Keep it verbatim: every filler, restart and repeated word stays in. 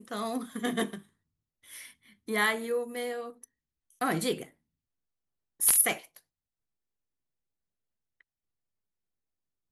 Então, e aí o meu. Oi, diga. Certo.